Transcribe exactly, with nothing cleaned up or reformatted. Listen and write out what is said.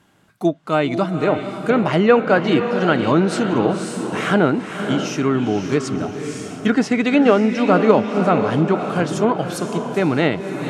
국가이기도 한데요. 그런 말년까지 꾸준한 연습으로 많은 이슈를 모으기도 했습니다. 이렇게 세계적인 연주가도요, 항상 만족할 수는 없었기 때문에